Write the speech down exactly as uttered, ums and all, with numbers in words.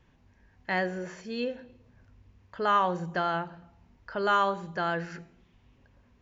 as he closed the closed the